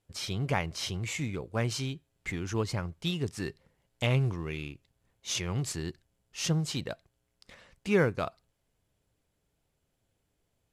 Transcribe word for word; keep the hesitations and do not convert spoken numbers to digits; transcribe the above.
情感情绪有关系，比如说像第一个字 angry 形容词，生气的。第二个